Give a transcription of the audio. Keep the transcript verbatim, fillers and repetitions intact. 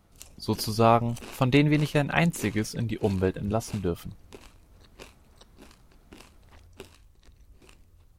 sozusagen, von denen wir nicht ein einziges in die Umwelt entlassen dürfen.